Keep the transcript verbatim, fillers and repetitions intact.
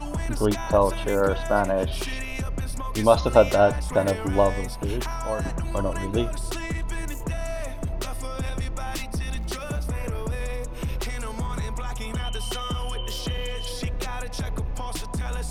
Greek culture, Spanish. You must have had that kind of love of food, or or not really.